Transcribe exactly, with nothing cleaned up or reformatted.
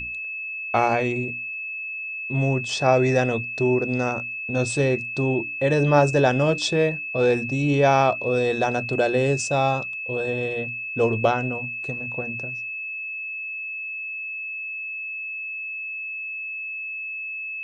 hay mucha vida nocturna. No sé, ¿tú eres más de la noche o del día o de la naturaleza o de lo urbano? ¿Qué me cuentas?